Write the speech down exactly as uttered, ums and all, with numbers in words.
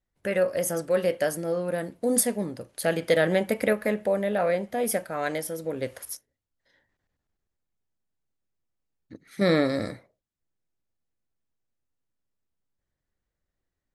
pero esas boletas no duran un segundo. O sea, literalmente creo que él pone la venta y se acaban esas boletas. Hmm.